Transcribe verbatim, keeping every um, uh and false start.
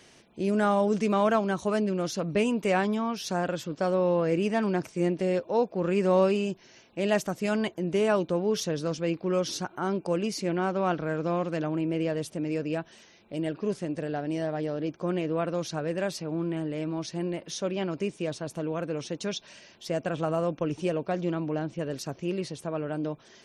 Y una última hora, una joven de unos veinte años ha resultado herida en un accidente ocurrido hoy en la estación de autobuses. Dos vehículos han colisionado alrededor de la una y media de este mediodía en el cruce entre la avenida de Valladolid con Eduardo Saavedra, según leemos en Soria Noticias. Hasta el lugar de los hechos se ha trasladado policía local y una ambulancia del SACIL y se está valorando